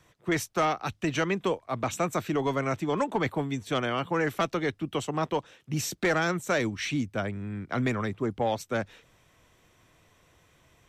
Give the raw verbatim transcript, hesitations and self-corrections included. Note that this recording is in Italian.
questo atteggiamento abbastanza filogovernativo, non come convinzione, ma come il fatto che tutto sommato di speranza è uscita, in, almeno nei tuoi post.